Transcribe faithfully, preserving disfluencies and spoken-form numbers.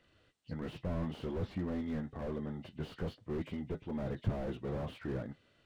In response, the Lithuanian parliament discussed breaking diplomatic ties with Austria.